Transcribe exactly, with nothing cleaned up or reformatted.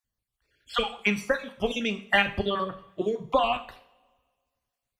So instead of blaming Epler or Buck,